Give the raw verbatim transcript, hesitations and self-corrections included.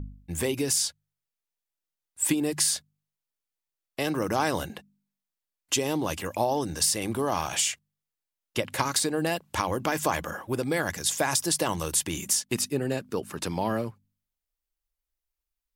Vegas, Phoenix, and Rhode Island. Jam like you're all in the same garage. Get Cox Internet powered by fiber with America's fastest download speeds. It's internet built for tomorrow,